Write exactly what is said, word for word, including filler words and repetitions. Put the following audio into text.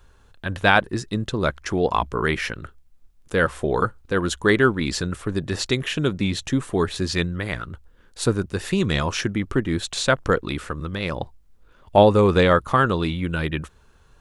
and that is intellectual operation. Therefore, there was greater reason for the distinction of these two forces in man, so that the female should be produced separately from the male, although they are carnally united.